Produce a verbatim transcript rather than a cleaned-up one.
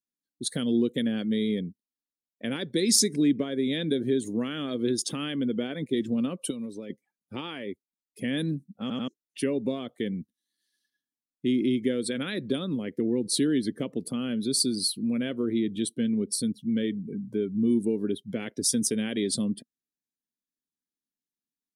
was kind of looking at me, and and I basically by the end of his round of his time in the batting cage went up to him and was like, "Hi, Ken, I'm Joe Buck," and he he goes, and I had done like the World Series a couple times. This is whenever he had just been with since made the move over to back to Cincinnati, his hometown.